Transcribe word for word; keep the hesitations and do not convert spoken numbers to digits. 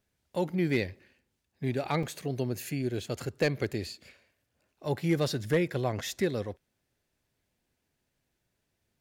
Ook nu weer, nu de angst rondom het virus wat getemperd is. Ook hier was het wekenlang stiller op